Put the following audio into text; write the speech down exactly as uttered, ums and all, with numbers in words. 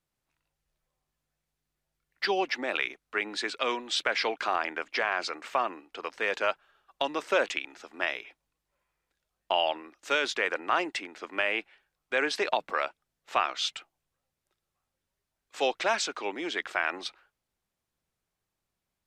George Melly brings his own special kind of jazz and fun to the theatre on the thirteenth of May. On Thursday the nineteenth of May, there is the opera Faust. For classical music fans,